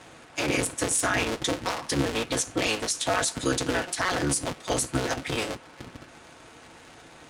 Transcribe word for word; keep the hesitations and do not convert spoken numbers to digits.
It is designed to optimally display the star's particular talents or personal appeal.